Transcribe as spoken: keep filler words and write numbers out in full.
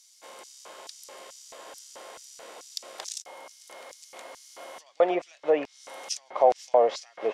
When you've the charcoal fire established,